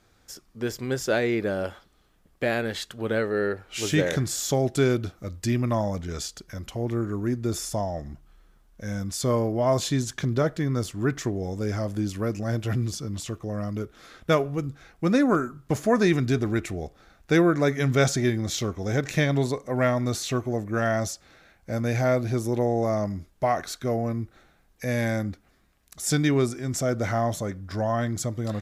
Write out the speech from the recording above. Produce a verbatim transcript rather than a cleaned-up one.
this Miss Aida banished whatever was she there. Consulted a demonologist and told her to read this psalm. And so while she's conducting this ritual, they have these red lanterns and a circle around it. Now, when when they were, before they even did the ritual, they were like investigating the circle. They had candles around this circle of grass, and they had his little um, box going, and Cindy was inside the house, like drawing something on a